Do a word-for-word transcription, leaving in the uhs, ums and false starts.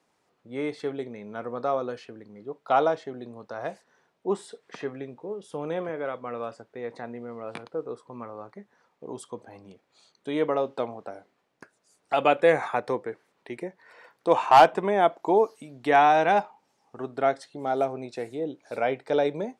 ये शिवलिंग नहीं, नर्मदा वाला शिवलिंग नहीं, जो काला शिवलिंग होता है उस शिवलिंग को सोने में अगर आप मढ़वा सकते हैं या चांदी में मढ़वा सकते हैं तो उसको मढ़वा के और उसको पहनिए, तो ये बड़ा उत्तम होता है। अब आते हैं हाथों पे, ठीक है। तो हाथ में आपको ग्यारह रुद्राक्ष की माला होनी चाहिए, राइट कलाई में